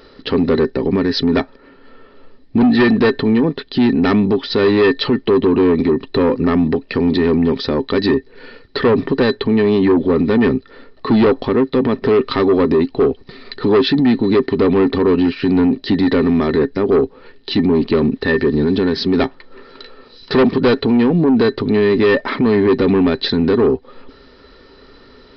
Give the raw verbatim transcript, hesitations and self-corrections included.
전달했다고 말했습니다. 문재인 대통령은 특히 남북 사이의 철도도로 연결부터 남북 경제협력 사업까지 트럼프 대통령이 요구한다면 그 역할을 떠맡을 각오가 돼 있고 그것이 미국의 부담을 덜어줄 수 있는 길이라는 말을 했다고 김의겸 대변인은 전했습니다. 트럼프 대통령은 문 대통령에게 하노이 회담을 마치는 대로